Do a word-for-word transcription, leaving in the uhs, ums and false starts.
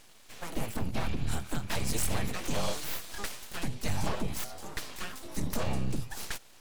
I just wanna go.